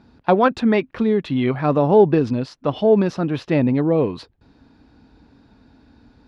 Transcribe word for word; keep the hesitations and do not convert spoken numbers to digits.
I want to make clear to you how the whole business, the whole misunderstanding arose.